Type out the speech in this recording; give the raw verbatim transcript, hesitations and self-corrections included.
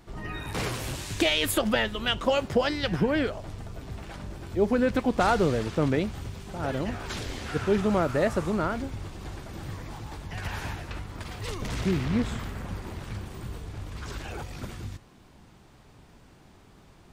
Que isso, velho? Meu corpo, olha. Eu fui eletrocutado, velho, também. Caramba. Depois de uma dessa, do nada. Que isso?